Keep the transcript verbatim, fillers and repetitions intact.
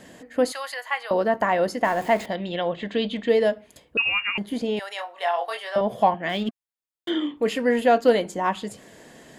说休息的太久，我在打游戏打的太沉迷了，我是追剧追的剧情也有点无聊，我会觉得我恍然一我是不是需要做点其他事情。